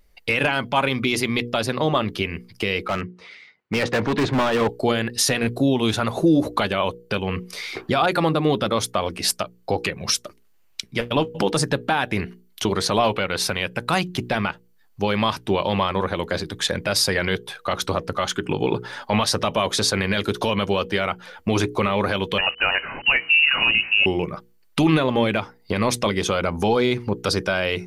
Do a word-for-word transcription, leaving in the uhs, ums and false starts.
erään parin biisin mittaisen omankin keikan, miesten futismaajoukkueen sen kuuluisan huuhkajaottelun ja aika monta muuta nostalgista kokemusta. Ja lopulta sitten päätin suuressa laupeudessani, että kaikki tämä voi mahtua omaan urheilukäsitykseen tässä ja nyt kaksituhattakaksikymmentäluvulla. Omassa tapauksessani neljäkymmentäkolmevuotiaana muusikkona urheilutoimijana. Tunnelmoida ja nostalgisoida voi, mutta sitä ei